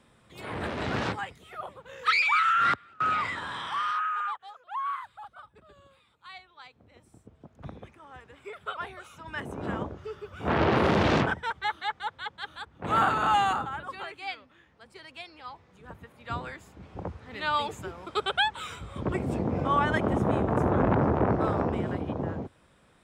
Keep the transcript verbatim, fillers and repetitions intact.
I like you. I like this. Oh my god. My hair's so messy now. I don't Let's do it like again. You. Let's do it again, y'all. Do you have fifty dollars? I didn't no. think so. Oh, I like this view. It's fun. Oh man, I hate that.